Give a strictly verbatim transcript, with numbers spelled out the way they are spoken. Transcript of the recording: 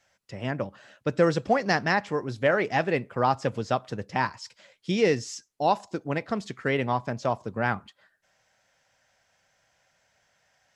to handle. But there was a point in that match where it was very evident Karatsev was up to the task. He is off the, when it comes to creating offense off the ground,